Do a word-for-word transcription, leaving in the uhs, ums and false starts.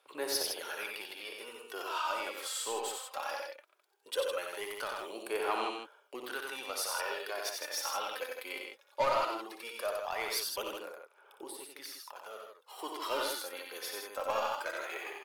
اپنے سیارے کے لیے انتہائی افسوس ہوتا ہے جب میں دیکھتا ہوں کہ ہم قدرتی وسائل کا استحصال کر کے اور آلودگی کا باعث بن کر اسے کس قدر خود غرض طریقے سے تباہ کر رہے ہیں۔